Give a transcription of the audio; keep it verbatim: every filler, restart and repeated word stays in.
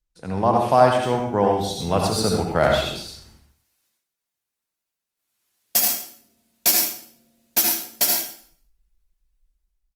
and a lot of five-stroke rolls and lots of simple crashes.